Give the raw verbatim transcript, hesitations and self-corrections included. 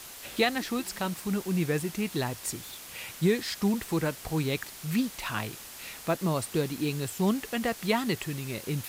Jana Schulz kam von der Universität Leipzig. Hier stund vor das Projekt Vitae, was man aus der die irgende Sund und der Bjarnetünninge in